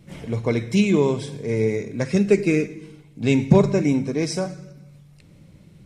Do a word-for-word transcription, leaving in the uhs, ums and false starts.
los colectivos, eh, la gente que le importa, le interesa